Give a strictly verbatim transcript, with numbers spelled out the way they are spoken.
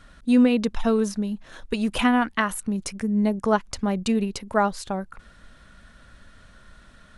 You may depose me, but you cannot ask me to neglect my duty to Graustark.